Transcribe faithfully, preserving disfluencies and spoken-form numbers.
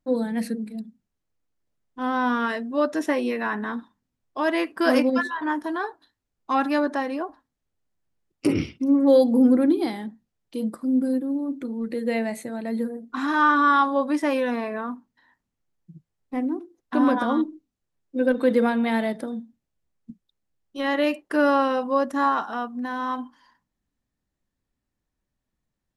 वो गाना सुन के। हाँ वो तो सही है गाना। और एक और एक वो और गाना था ना। और क्या बता रही हो? वो घुंघरू नहीं है कि घुंघरू टूट गए, वैसे वाला जो है हाँ हाँ वो भी सही रहेगा। है ना। तुम बताओ, हाँ अगर कोई दिमाग में आ रहा है तो। यार एक अ, वो था अपना।